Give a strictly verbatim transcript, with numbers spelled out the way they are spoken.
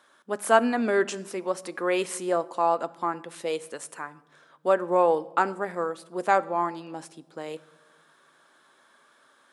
What sudden emergency was the Grey Seal called upon to face this time? What role, unrehearsed, without warning, must he play?